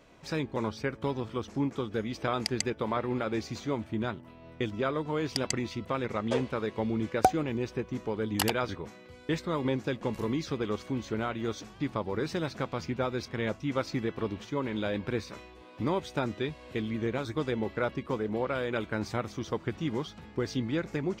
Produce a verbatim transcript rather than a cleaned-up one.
en conocer todos los puntos de vista antes de tomar una decisión final. El diálogo es la principal herramienta de comunicación en este tipo de liderazgo. Esto aumenta el compromiso de los funcionarios y favorece las capacidades creativas y de producción en la empresa. No obstante, el liderazgo democrático demora en alcanzar sus objetivos, pues invierte mucho